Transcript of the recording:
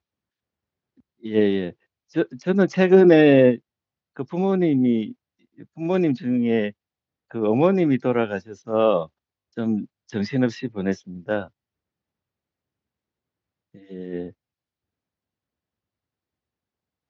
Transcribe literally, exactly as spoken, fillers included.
예예. 저 저는 최근에 그 부모님이 부모님 중에 그 어머님이 돌아가셔서 좀 정신없이 보냈습니다. 예.